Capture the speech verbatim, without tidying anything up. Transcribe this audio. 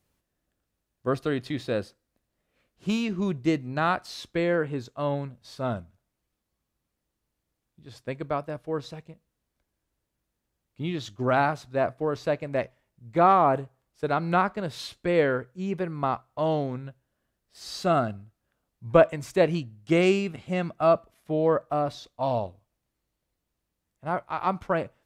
Verse thirty-two says, he who did not spare his own son. Just think about that for a second. Can you just grasp that for a second? That God said, I'm not going to spare even my own son, but instead he gave him up for us all. And I, I, I'm praying,